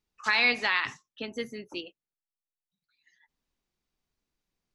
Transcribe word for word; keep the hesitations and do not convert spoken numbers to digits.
prior to that, consistency.